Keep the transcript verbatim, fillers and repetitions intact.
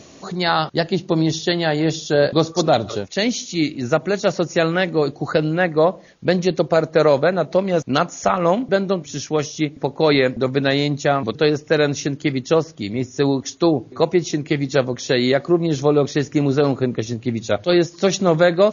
kuchnia, jakieś pomieszczenia jeszcze gospodarcze. W części zaplecza socjalnego i kuchennego będzie to parterowe, natomiast nad salą będą w przyszłości pokoje do wynajęcia, bo to jest teren sienkiewiczowski, miejsce chrztu, kopiec Sienkiewicza w Okrzei, jak również w Woli Okrzejskiej Muzeum Henryka Sienkiewicza. To jest coś nowego.